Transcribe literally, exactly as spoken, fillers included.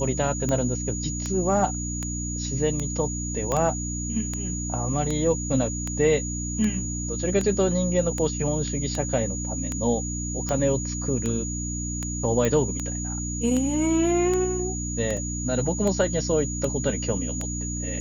降りたってなるんですけど、実は自然にとってはあまり良くなくて、うん、どちらかというと人間のこう資本主義社会のためのお金を作る商売道具みたいな。えー、で、なので僕も最近そういったことに興味を持ってて、